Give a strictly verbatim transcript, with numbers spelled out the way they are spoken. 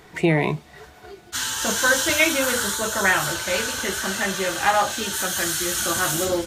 appearing. So first thing I do is just look around, okay? Because sometimes you have adult teeth, sometimes you still have little